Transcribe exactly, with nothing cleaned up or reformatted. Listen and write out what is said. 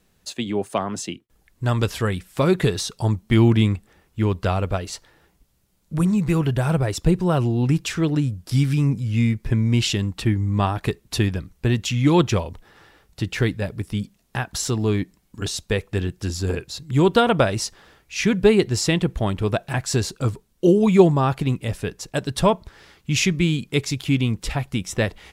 for your pharmacy. Number three, focus on building your database. When you build a database, people are literally giving you permission to market to them, but it's your job to treat that with the absolute respect that it deserves. Your database should be at the center point or the axis of all your marketing efforts. At the top, you should be executing tactics that